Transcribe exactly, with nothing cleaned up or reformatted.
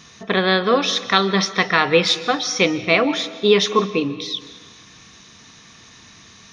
De predadors cal destacar vespes, centpeus i escorpins.